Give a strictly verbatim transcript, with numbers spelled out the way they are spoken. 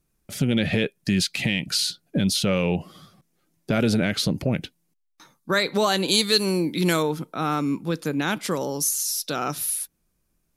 I'm going to hit these kinks. And so that is an excellent point. Right. Well, and even, you know, um, with the natural stuff,